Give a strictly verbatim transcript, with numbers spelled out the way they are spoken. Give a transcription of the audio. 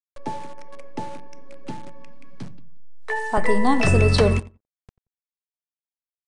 பார்த்தீங்கன்னா விசில் வச்சு